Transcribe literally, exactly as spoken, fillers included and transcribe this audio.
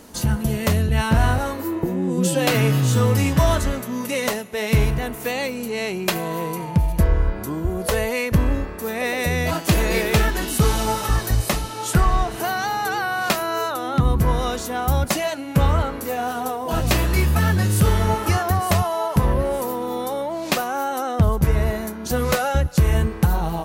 长夜凉无水，手里握着蝴蝶被单飞，不醉不归。我听你们的错，说好破晓前忘掉。我听你犯的错，拥抱变成了煎熬。